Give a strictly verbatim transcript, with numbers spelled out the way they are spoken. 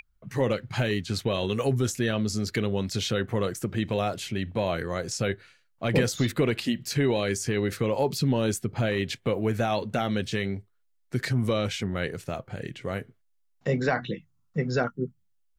product page as well. And obviously Amazon's going to want to show products that people actually buy, right? So I guess we've got to keep two eyes here. We've got to optimize the page, but without damaging the conversion rate of that page, right? Exactly. Exactly.